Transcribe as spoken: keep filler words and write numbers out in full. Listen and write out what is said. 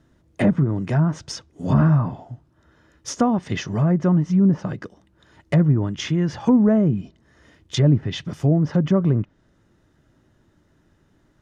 Everyone gasps, "Wow!" Starfish rides on his unicycle. Everyone cheers, "Hooray!" Jellyfish performs her juggling.